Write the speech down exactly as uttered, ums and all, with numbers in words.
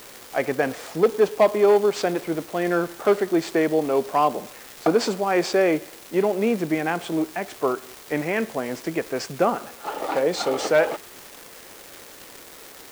I could then flip this puppy over, send it through the planer, perfectly stable, no problem. So this is why I say you don't need to be an absolute expert in hand planes to get this done. Okay, so set.